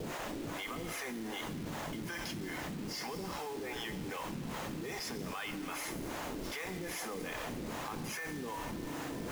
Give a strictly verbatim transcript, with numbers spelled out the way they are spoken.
にばん線に伊豆急下田方面行きの電車が参ります。危険ですので白線の